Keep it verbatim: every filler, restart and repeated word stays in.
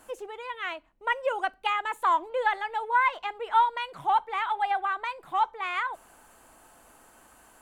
ชีวิตได้ยังไงมันอยู่กับแกมาสองเดือนแล้วนะเว้ยเอมบริโอแม่งครบแล้วอวัยวะแม่งครบแล้ว